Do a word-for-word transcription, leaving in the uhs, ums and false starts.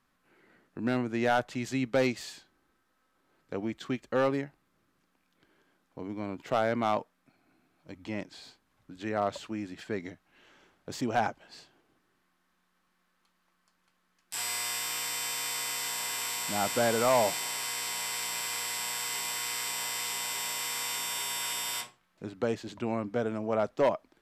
Remember the I T Z bass that we tweaked earlier? Well, we're going to try him out against the J R Sweezy figure. Let's see what happens. Not bad at all. This bass is doing better than what I thought.